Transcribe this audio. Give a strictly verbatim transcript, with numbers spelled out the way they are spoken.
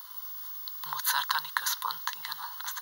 módszertani központ, igen, azt